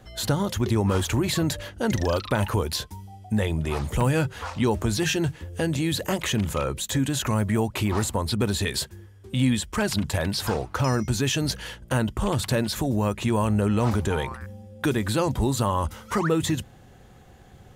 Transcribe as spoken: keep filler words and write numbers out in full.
Start with your most recent and work backwards. Name the employer, your position, and use action verbs to describe your key responsibilities. Use present tense for current positions and past tense for work you are no longer doing. Good examples are promoted